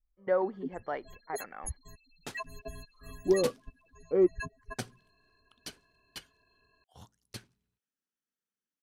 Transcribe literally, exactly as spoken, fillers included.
know he had, like, I don't know. Well, it...